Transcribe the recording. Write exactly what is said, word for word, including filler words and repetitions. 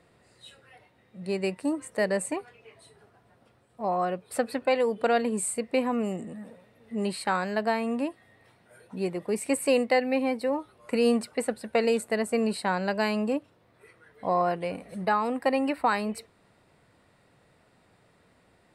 ये देखें इस तरह से। और सबसे पहले ऊपर वाले हिस्से पे हम निशान लगाएंगे। ये देखो इसके सेंटर में है जो थ्री इंच पे सबसे पहले इस तरह से निशान लगाएंगे और डाउन करेंगे फाइव इंच